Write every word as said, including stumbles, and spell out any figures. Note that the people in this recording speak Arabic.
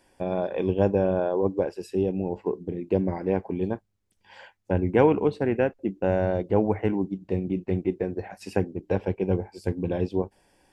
الغدا وجبة أساسية مفروض بنتجمع عليها كلنا. فالجو الأسري ده بيبقى جو حلو جدا جدا جدا، بيحسسك بالدفى كده، بيحسسك بالعزوة.